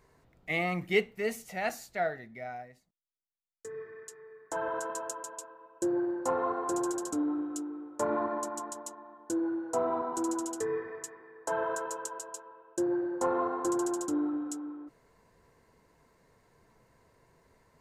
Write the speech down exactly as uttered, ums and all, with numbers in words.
and get this test started, guys.